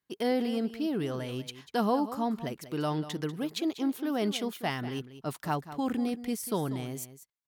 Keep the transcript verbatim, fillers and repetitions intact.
the early imperial age, the whole complex belonged to the rich and influential family of Calpurni Pisones,